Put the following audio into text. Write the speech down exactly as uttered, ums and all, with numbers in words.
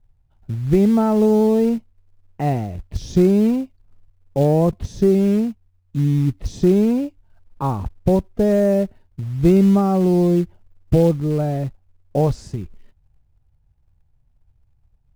Vymaluj E tři, O tři, I tři a poté vymaluj podle osy.